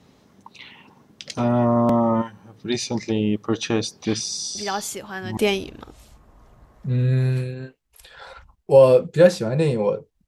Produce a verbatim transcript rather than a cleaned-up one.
Uh, I've recently purchased 比 this. 较喜欢的电影吗？嗯，我比较喜欢电影，我